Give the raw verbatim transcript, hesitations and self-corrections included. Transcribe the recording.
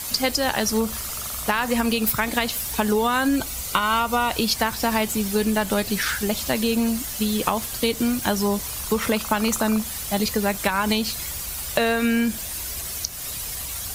hätte. Also klar, sie haben gegen Frankreich verloren, aber ich dachte halt, sie würden da deutlich schlechter gegen die auftreten. Also so schlecht fand ich es dann ehrlich gesagt gar nicht. Ähm,